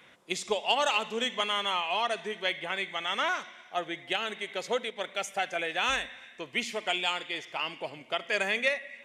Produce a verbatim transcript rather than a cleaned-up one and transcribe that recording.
इसको और आधुनिक बनाना, और अधिक वैज्ञानिक बनाना और विज्ञान की कसौटी पर कसता चले जाएं तो विश्व कल्याण के इस काम को हम करते रहेंगे।